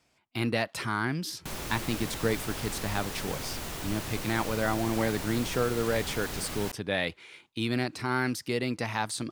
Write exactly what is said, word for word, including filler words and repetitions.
And at times, I think it's great for kids to have a choice. You know, picking out whether I want to wear the green shirt or the red shirt to school today. Even at times, getting to have some